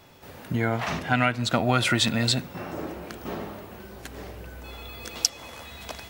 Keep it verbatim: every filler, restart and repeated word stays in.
Your handwriting's got worse recently, has it?